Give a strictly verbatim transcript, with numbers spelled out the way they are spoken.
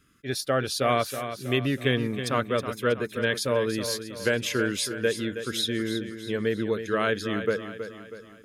To start us off, maybe you can talk about the thread that connects all these ventures that you've pursued, you know, maybe what drives you, but